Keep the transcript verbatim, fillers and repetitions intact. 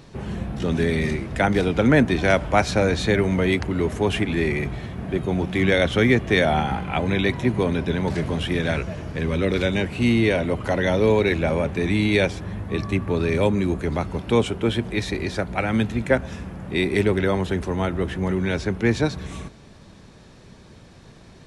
donde cambia totalmente, ya pasa de ser un vehículo fósil de, de combustible a gasoil este a, a un eléctrico, donde tenemos que considerar el valor de la energía, los cargadores, las baterías, el tipo de ómnibus que es más costoso. Entonces ese, esa paramétrica eh, es lo que le vamos a informar el próximo lunes a las empresas.